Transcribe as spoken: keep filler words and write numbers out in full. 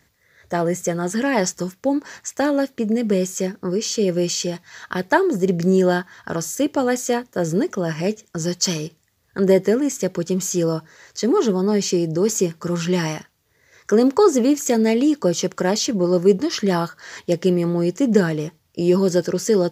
Та листяна зграя стовпом стала в піднебесся вище і вище, а там здрібніла, розсипалася та зникла геть з очей. Де те листя потім сіло? Чи може воно ще й досі кружляє? Климко звівся на лікоть, щоб краще було видно шлях, яким йому йти далі, і його затрусило